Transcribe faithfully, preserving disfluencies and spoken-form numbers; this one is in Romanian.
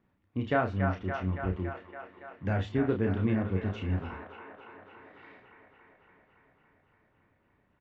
Nici azi nu știu cine a plătit, dar știu că pentru mine a plătit cineva.